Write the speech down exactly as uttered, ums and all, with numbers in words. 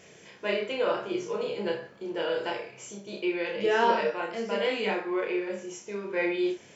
but you think about it it's only in the in the like city area that it's so advanced but then their rural areas is still very